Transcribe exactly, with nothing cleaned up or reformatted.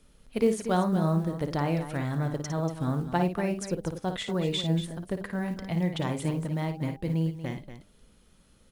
It is well known that the diaphragm of a telephone vibrates with the fluctuations of the current energizing the magnet beneath it.